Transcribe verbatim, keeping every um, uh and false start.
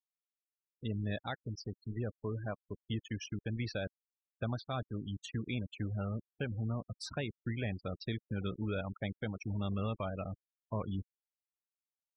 En uh, aktindsigt, som vi har fået her på fireogtyve syv, den viser, at Danmarks Radio i tyve enogtyve havde fem hundrede og tre freelancere tilknyttet ud af omkring to tusind fem hundrede medarbejdere, og i